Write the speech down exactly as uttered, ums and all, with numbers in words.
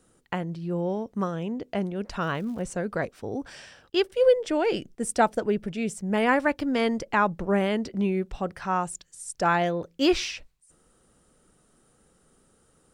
and your mind and your time. We're so grateful. If you enjoy the stuff that we produce, may I recommend our brand new podcast, Stylish?